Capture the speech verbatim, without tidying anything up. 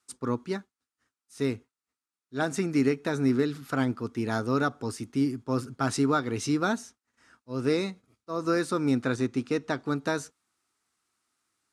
propia. C. Lanza indirectas nivel francotiradora positi- pasivo-agresivas. O D. Todo eso mientras etiqueta cuentas